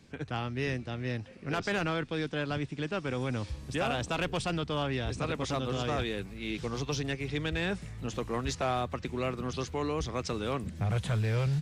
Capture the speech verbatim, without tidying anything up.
También, también. Una pena no haber podido traer la bicicleta, pero bueno, está, está reposando todavía. Está, está reposando, reposando todavía. Está bien. Y con nosotros Iñaki Jiménez, nuestro cronista particular de nuestros pueblos, Arratsaldeon. Arratsaldeon.